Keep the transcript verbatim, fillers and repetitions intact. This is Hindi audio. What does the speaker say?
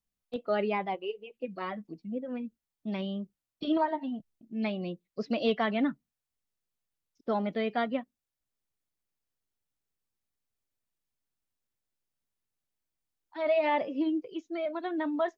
एक और याद आ गई, अभी इसके बाद पूछूंगी तुम्हें। नहीं, तीन वाला नहीं। नहीं नहीं, उसमें एक आ गया ना। सौ में तो एक आ गया। अरे यार, हिंट इसमें मतलब नंबर्स